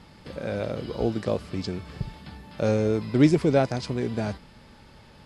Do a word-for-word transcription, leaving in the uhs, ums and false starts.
uh, all the Gulf region. Uh, the reason for that actually that